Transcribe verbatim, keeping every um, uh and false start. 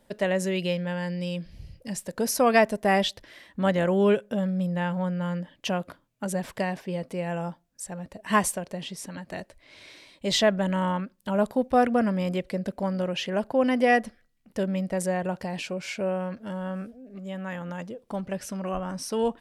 kötelező igénybe venni ezt a közszolgáltatást, magyarul mindenhonnan csak az ef ká viheti el a szemetet, háztartási szemetet. És ebben a, a lakóparkban, ami egyébként a kondorosi lakónegyed, több mint ezer lakásos, ö, ö, ilyen nagyon nagy komplexumról van szó,